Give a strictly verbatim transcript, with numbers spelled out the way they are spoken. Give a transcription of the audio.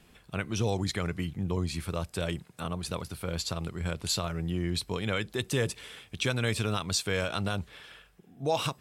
And it was always going to be noisy for that day. And obviously that was the first time that we heard the siren used. But, you know, it, it did. It generated an atmosphere. And then what happened?